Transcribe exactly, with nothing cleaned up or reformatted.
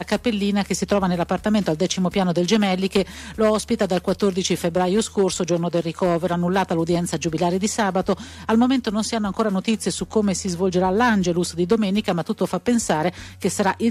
Cappellina, che si trova nell'appartamento al decimo piano del Gemelli, che lo ospita dal quattordici febbraio scorso, giorno del ricovero. Annullata l'udienza giubilare di sabato. Al momento non si hanno ancora notizie su come si svolgerà l'Angelus di domenica, ma tutto fa pensare che sarà il